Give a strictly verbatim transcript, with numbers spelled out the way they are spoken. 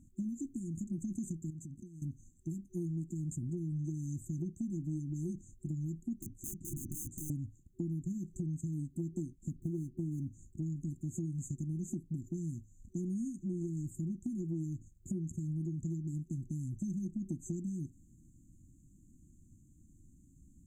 แล้วก็ตามที่ทางเทศบาลสงขลารับเองในการสำรองยาฟาวิพิราเวียไว้รายผู้ติดเชื้อโควิดสิบเก้าโดยนายแพทย์ธงชัยโกติหัตถยากูลรองปลัดกระทรวงสาธารณสุขบอกว่าตอนนี้มียาฟาวิพิราเวียเพียงพอในโรงพยาบาลต่างๆที่ให้ผู้ติดเชื้อได้